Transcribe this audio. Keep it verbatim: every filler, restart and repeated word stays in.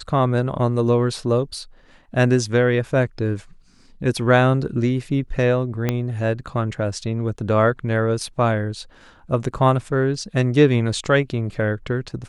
common on the lower slopes and is very effective. Its round, leafy, pale green head contrasting with the dark, narrow spires of the conifers and giving a striking character to the